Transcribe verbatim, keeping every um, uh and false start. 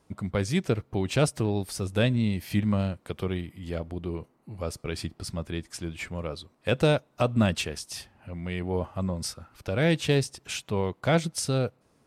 композитор, поучаствовал в создании фильма, который я буду вас просить посмотреть к следующему разу. Это одна часть моего анонса. Вторая часть, что, кажется,